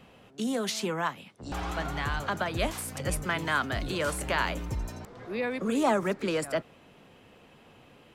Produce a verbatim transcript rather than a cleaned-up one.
Io Shirai. Aber jetzt ist mein Name Io Sky. Rhea Ripley ist